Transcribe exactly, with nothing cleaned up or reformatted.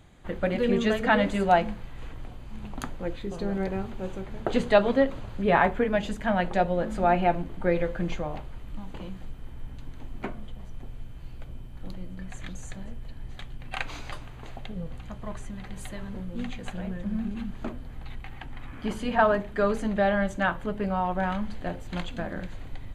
But if you just kind of do like, like she's doing right now, that's okay. Just doubled it? Yeah, I pretty much just kind of like double it so I have greater control. Okay. Just put it this inside. Approximately seven mm-hmm. inches, right? Mm-hmm. Do you see how it goes in better and it's not flipping all around? That's much better.